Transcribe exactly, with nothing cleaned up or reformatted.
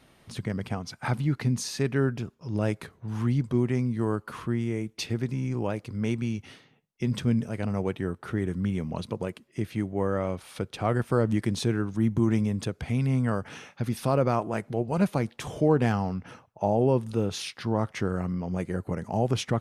Instagram accounts. Have you considered like rebooting your creativity, like maybe into an, like, I don't know what your creative medium was, but like if you were a photographer, have you considered rebooting into painting, or have you thought about like, well, what if I tore down all of the structure, I'm, I'm like air quoting, all the structure